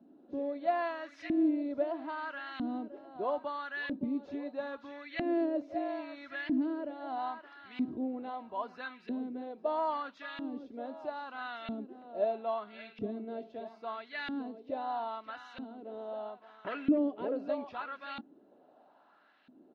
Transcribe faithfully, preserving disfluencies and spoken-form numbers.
بوی سیب حرم دوباره پیچیده بوی سیب حرم میخونم با زمزمه با چشم ترم الهی که نشه سایت کم از سرم حلو ارزن کربم